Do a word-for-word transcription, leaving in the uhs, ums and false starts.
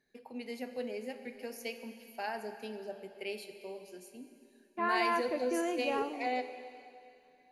comida japonesa, porque eu sei como que faz, eu tenho os apetrechos todos assim, mas eu Caraca, tô que sem legal.